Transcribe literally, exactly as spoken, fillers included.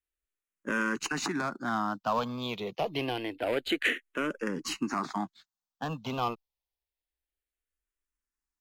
chashila dawa nyire ta dinane dawa chik ta chingsa song and dinal